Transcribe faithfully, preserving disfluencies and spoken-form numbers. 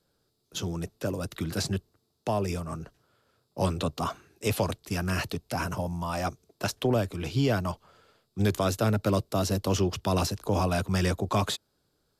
suunnittelu. Että kyllä tässä nyt paljon on, on tota efforttia nähty tähän hommaan ja tästä tulee kyllä hieno. Nyt vaan sitä aina pelottaa se, että osuuko palaset kohdalle ja kun meillä joku kaksi